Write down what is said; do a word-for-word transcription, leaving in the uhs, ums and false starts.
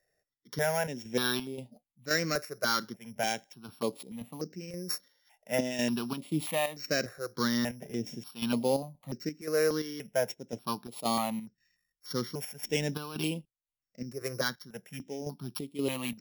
Caroline is very, very much about giving back to the folks in the Philippines. And when she says that her brand is sustainable, particularly that's with a focus on social sustainability and giving back to the people, particularly